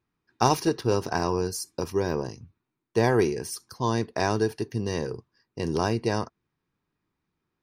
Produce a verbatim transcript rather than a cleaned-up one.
After twelve hours of rowing, Darius climbed out of the canoe and lay down.